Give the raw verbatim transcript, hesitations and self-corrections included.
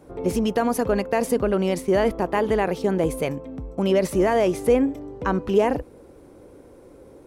Les invitamos a conectarse con la Universidad Estatal de la Región de Aysén. Universidad de Aysén, ampliar